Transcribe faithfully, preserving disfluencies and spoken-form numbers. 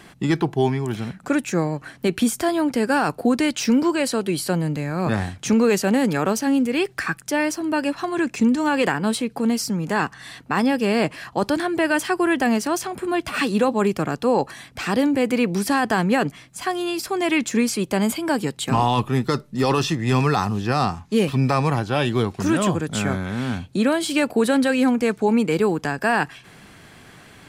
이게 또 보험이고 그러잖아요. 그렇죠. 네, 비슷한 형태가 고대 중국에서도 있었는데요. 네. 중국에서는 여러 상인들이 각자의 선박에 화물을 균등하게 나눠 싣곤 했습니다. 만약에 어떤 한 배가 사고를 당해서 상품을 다 잃어버리더라도 다른 배들이 무사하다면 상인이 손해를 줄일 수 있다는 생각이었죠. 아, 그러니까 여럿이 위험을 나누자, 예. 분담을 하자 이거였군요. 그렇죠. 그렇죠. 예. 이런 식의 고전적인 형태의 보험이 내려오다가